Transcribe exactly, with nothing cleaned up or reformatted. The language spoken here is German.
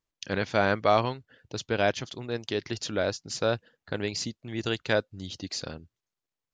Eine Vereinbarung, dass Bereitschaft unentgeltlich zu leisten sei, kann wegen Sittenwidrigkeit nichtig sein.